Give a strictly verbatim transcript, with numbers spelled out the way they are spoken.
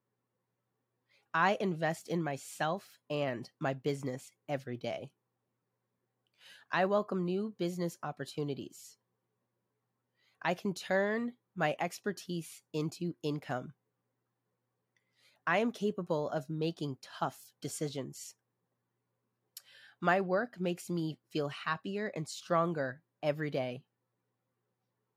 I invest in myself and my business every day. I welcome new business opportunities. I can turn my expertise into income. I am capable of making tough decisions. My work makes me feel happier and stronger every day.